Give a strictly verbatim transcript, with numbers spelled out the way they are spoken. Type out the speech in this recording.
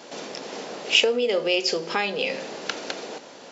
Show me the way to Pioneer.